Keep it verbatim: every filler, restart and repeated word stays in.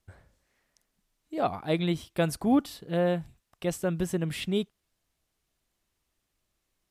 Ja, eigentlich ganz gut. Äh, gestern ein bisschen im Schnee